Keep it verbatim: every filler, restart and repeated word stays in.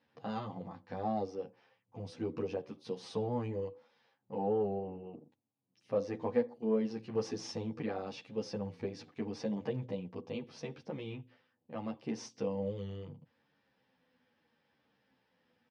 tá? Arrumar casa, construir o projeto do seu sonho, ou fazer qualquer coisa que você sempre acha que você não fez porque você não tem tempo. O tempo sempre também é uma questão